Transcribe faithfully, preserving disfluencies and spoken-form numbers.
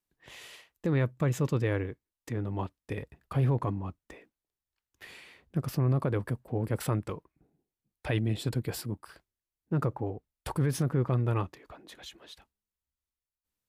でもやっぱり外でやるっていうのもあって、開放感もあって、なんかその中でお客、こうお客さんと対面した時はすごく、なんかこう特別な空間だなという感じがしました。